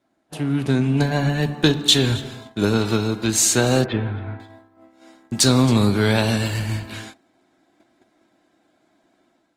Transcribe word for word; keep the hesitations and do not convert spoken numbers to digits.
Through the night, but your lover beside you don't look right.